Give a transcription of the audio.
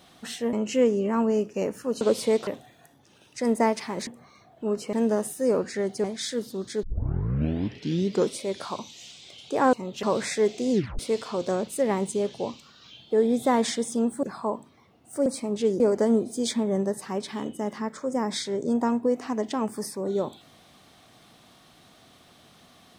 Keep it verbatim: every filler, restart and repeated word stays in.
是制已让位给父权，这个缺口正在产生。母权的私有制就是氏族制第一个缺口。第二个缺口是第一缺口的自然结果。由于在实行父以后，父权制有的女继承人的财产在她出嫁时应当归她的丈夫所有。